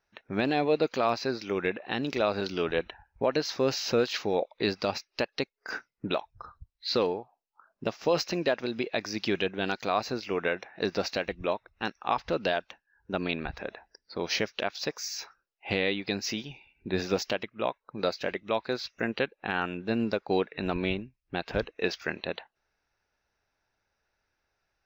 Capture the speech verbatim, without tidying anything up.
Whenever the class is loaded, any class is loaded, what is first searched for is the static block. So the first thing that will be executed when a class is loaded is the static block, and after that the main method. So shift F six. Here you can see this is the static block. The static block is printed, and then the code in the main method is printed.